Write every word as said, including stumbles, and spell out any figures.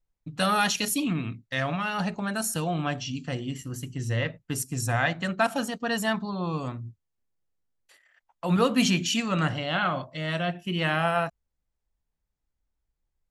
Então, eu acho que assim, é uma recomendação, uma dica aí, se você quiser pesquisar e tentar fazer, por exemplo, o meu objetivo, na real, era criar